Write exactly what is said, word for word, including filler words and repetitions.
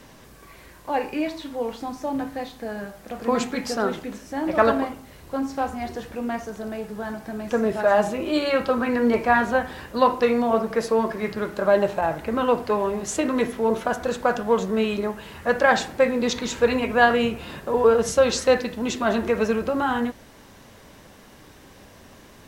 Olha, estes bolos são só na festa propriamente do Espírito Santo? Aquela... Ou também, quando se fazem estas promessas a meio do ano, também, também se fazem? Também fazem. E eu também, na minha casa, logo tenho modo que eu sou uma criatura que trabalha na fábrica, mas logo estou, sendo o meu forno, faço três, quatro bolos de milho, atrás pego em dois quilos de farinha, que dá ali seis, sete, oito bolos, mas a gente quer fazer o tamanho.